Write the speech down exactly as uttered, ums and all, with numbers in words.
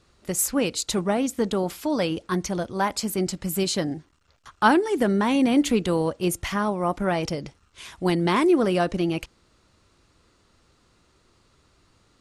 the switch to raise the door fully until it latches into position. Only the main entry door is power operated. When manually opening a